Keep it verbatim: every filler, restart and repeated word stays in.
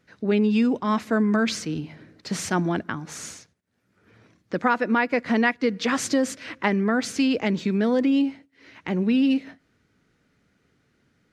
when you offer mercy to someone else. The prophet Micah connected justice and mercy and humility, and we